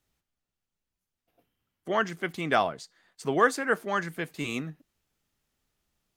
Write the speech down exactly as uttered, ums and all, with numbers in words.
four hundred fifteen dollars. So the worst hitter, four hundred fifteen.